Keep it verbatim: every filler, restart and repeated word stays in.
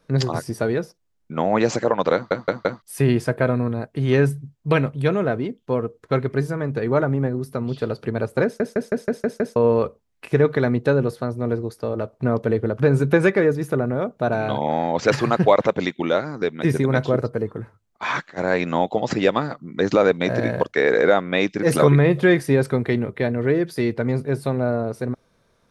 No sé Ah, si sabías. no, ya sacaron otra. ¿Eh? ¿Eh? ¿Eh? Sí, sacaron una. Y es, bueno, yo no la vi por, porque precisamente, igual a mí me gustan mucho las primeras tres. Es, es, es, es, es, es, o creo que la mitad de los fans no les gustó la nueva película. Pensé, pensé que habías visto la nueva para... No, o sea, es una cuarta película de, Ma- Sí, de sí, The una cuarta Matrix. película. Ah, caray, no, ¿cómo se llama? Es la de Matrix, Eh, porque era Matrix es la con original. Matrix y es con Keanu, Keanu Reeves y también es- son las hermanas.